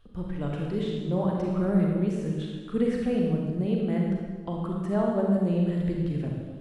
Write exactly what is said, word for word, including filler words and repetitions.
Popular tradition, no antiquarian research could explain what the name meant or could tell when the name had been given.